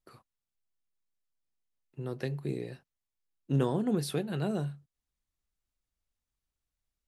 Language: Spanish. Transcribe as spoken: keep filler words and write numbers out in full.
No tengo idea. No, no me suena nada.